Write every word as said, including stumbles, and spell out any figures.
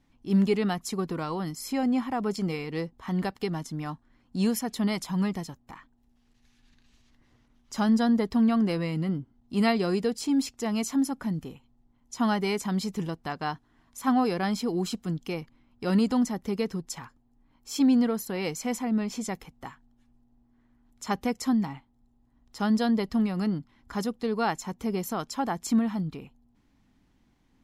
임기를 마치고 돌아온 수연이 할아버지 내외를 반갑게 맞으며 이웃사촌의 정을 다졌다. 전 전 대통령 내외에는 이날 여의도 취임식장에 참석한 뒤 청와대에 잠시 들렀다가 상호 열한 시 오십 분께 연희동 자택에 도착, 시민으로서의 새 삶을 시작했다. 자택 첫날, 전 전 대통령은 가족들과 자택에서 첫 아침을 한 뒤